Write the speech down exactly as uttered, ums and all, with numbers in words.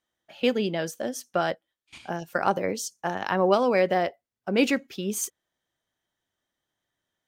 Haley knows this, but uh, for others, uh, I'm well aware that a major piece